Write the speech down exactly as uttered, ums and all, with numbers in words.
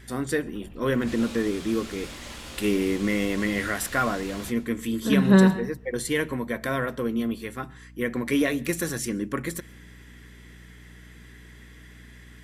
once, y obviamente no te digo que, que me, me rascaba, digamos, sino que fingía muchas Ajá. veces, pero sí era como que a cada rato venía mi jefa y era como que, ya, ¿y qué estás haciendo? ¿Y por qué estás